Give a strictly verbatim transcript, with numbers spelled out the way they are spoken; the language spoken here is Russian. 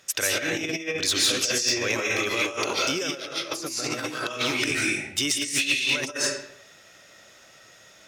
Строение в результате военного переворота и юридические действия власти.